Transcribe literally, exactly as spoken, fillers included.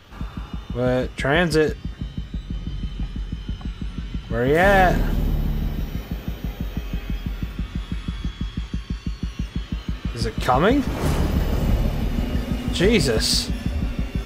What? Transit? Where you at? Is it coming? Jesus.